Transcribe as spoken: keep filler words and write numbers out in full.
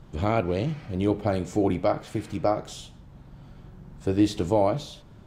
hardware and you're paying forty bucks, fifty bucks for this device,